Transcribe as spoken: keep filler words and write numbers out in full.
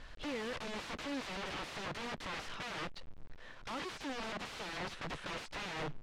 Here, in the seclusion of his Saint Valentine's heart, Augustine read the Psalms for the first time.